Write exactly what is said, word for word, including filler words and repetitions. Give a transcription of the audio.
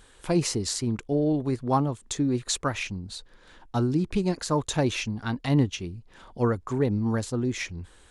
faces seemed all with one of two expressions, a leaping exultation and energy or a grim resolution.